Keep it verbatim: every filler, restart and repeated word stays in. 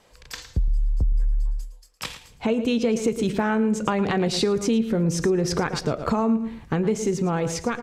Hey D J City fans, I'm Emma Shorty from school of scratch dot com, and this is my Scratch